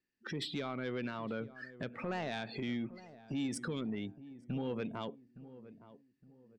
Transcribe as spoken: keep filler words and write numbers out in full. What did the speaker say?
Cristiano Ronaldo, a player who he is currently more than out